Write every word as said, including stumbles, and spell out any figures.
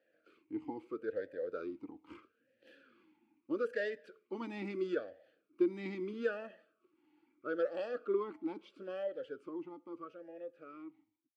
Ich hoffe, ihr habt ja auch diesen Eindruck. Und es geht um Nehemia. Der Nehemia haben wir angeschaut, letztes Mal, das ist jetzt auch schon etwa fast einen Monat her,